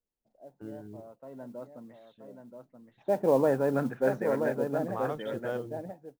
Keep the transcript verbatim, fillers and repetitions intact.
اسيا، مم. فتايلاند اصلا مش مش فاكر والله. تايلاند في اسيا ولا في اوسيانيا؟ ما اعرفش تايلاند.